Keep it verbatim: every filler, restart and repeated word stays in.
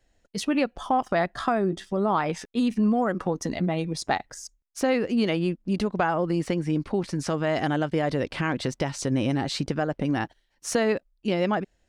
It's really a pathway, a code for life, even more important in many respects. So, you know, you, you talk about all these things, the importance of it, and I love the idea that character's destiny and actually developing that. So, you know, there might be